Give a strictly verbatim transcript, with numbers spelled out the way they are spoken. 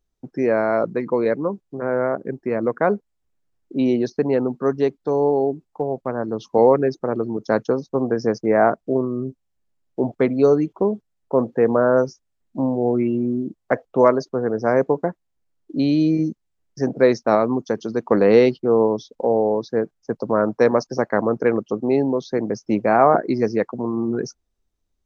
entidad del gobierno, una entidad local, y ellos tenían un proyecto como para los jóvenes, para los muchachos, donde se hacía un, un periódico con temas muy actuales pues en esa época y se entrevistaban muchachos de colegios o se, se tomaban temas que sacábamos entre nosotros mismos, se investigaba y se hacía como un